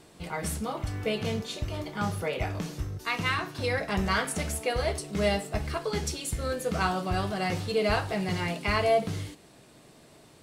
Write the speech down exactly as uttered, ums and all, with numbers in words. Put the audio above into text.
Our smoked bacon chicken Alfredo. I have here a nonstick skillet with a couple of teaspoons of olive oil that I've heated up, and then I added